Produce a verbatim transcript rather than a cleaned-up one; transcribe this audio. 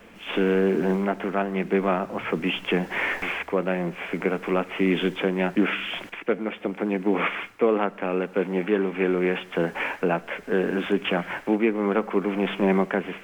czy naturalnie była osobiście, składając gratulacje i życzenia. Już z pewnością to nie było sto lat, ale pewnie wielu, wielu jeszcze lat życia. W ubiegłym roku również miałem okazję